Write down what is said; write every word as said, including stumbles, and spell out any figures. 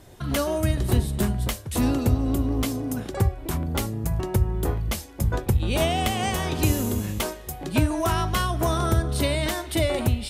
No resistance to, yeah, you, you are my one temptation.